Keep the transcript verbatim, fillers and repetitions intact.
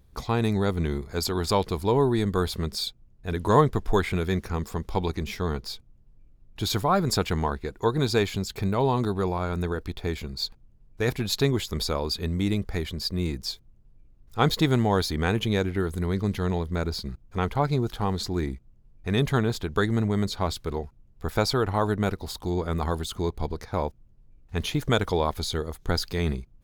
declining revenue as a result of lower reimbursements and a growing proportion of income from public insurance. To survive in such a market, organizations can no longer rely on their reputations. They have to distinguish themselves in meeting patients' needs. I'm Stephen Morrissey, managing editor of the New England Journal of Medicine, and I'm talking with Thomas Lee, an internist at Brigham and Women's Hospital, professor at Harvard Medical School and the Harvard School of Public Health, and chief medical officer of Press Ganey,